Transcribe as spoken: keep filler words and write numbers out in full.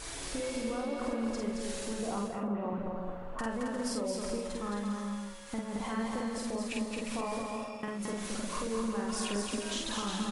He is well acquainted with the uproar, having been sold three times, and had had the misfortune to fall and of the cruel master each time.